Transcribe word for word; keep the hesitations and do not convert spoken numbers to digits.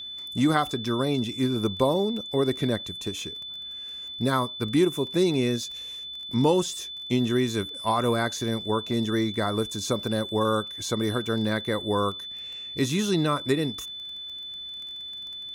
You have to derange either the bone or the connective tissue. Now, the beautiful thing is most injuries of auto accident, work injury, guy lifted something at work, somebody hurt their neck at work, is usually not, they didn't